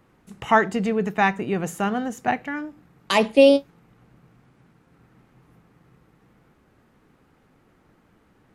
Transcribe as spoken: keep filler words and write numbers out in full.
part to do with the fact that you have a son on the spectrum? I think